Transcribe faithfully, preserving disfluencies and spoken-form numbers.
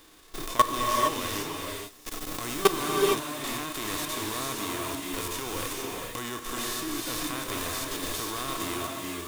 partly joy. Are you allowing happiness to rob you of joy, or your pursuit of happiness to rob you